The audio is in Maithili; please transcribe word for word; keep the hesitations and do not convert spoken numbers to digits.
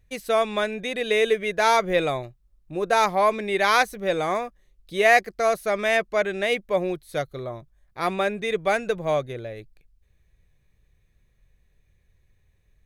सँ मंदिर लेल विदा भेलहुँ मुदा हम निराश भेलहुँ किएक तऽ समय पर नहि पहुँचि सकलहुँ आ मंदिर बन्द भऽ गेलैक।